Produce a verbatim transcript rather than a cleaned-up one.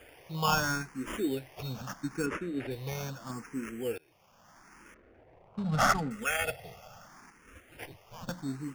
admire Yeshua because he was a man of his word. He was so radical. Radical. He